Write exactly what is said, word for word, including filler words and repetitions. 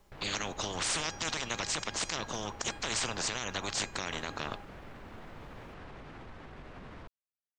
いや、あの、こう、座ってる時になんか、やっぱ力こう、やったりするんですよね、あれ、殴っちっ側になんか。